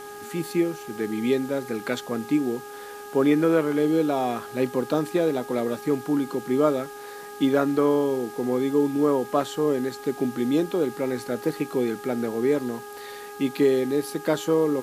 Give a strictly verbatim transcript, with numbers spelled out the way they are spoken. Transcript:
edificios de viviendas del casco antiguo, poniendo de relieve la, la importancia de la colaboración público-privada y dando, como digo, un nuevo paso en este cumplimiento del plan estratégico y el plan de gobierno, y que en este caso lo